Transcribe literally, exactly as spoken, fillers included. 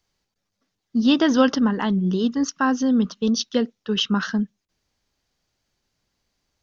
Jeder sollte mal eine Lebensphase mit wenig Geld durchmachen.